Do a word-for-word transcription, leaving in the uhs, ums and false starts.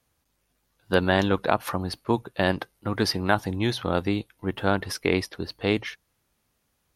The man looked up from his book and, noticing nothing newsworthy, returned his gaze to his page.